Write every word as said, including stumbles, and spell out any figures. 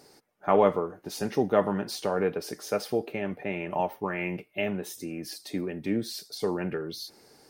However, the central government started a successful campaign offering amnesties to induce surrenders.